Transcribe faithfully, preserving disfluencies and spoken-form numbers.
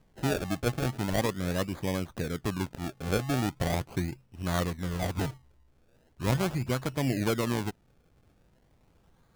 Chce, aby poslanci Národnej rady Slovenskej republiky robili prácu v Národnej rade. Ja som si vďaka tomu uvedomil, že